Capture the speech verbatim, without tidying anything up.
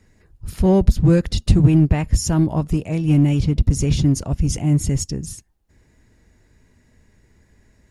Forbes worked to win back some of the alienated possessions of his ancestors.